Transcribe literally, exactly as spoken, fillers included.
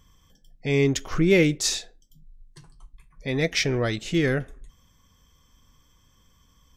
and create an action right here